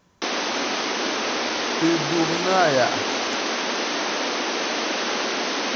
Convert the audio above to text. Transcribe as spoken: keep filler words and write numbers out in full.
ты дурная